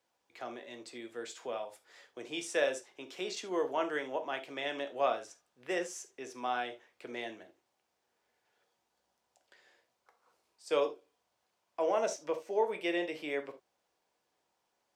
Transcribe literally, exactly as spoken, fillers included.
We come into verse twelve, when he says, in case you were wondering what my commandment was, this is my commandment. So I want us, before we get into here,